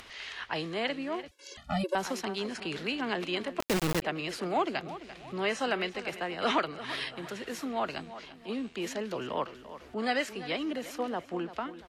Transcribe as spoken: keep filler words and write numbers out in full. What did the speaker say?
Hay nervio, hay vasos sanguíneos que irrigan al diente porque el diente también es un órgano, no es solamente que está de adorno, entonces es un órgano y empieza el dolor. Una vez que ya ingresó la pulpa,